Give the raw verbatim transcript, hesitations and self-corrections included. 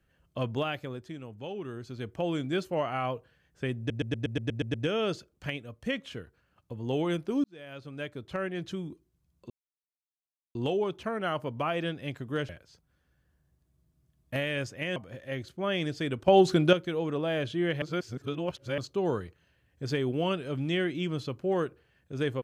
of Black and Latino voters. So that polling this far out say does paint a picture of lower enthusiasm that could turn into lower turnout for Biden and congressionals. As Ann explained, and say the polls conducted over the last year has a story. It's a one of near even support as a for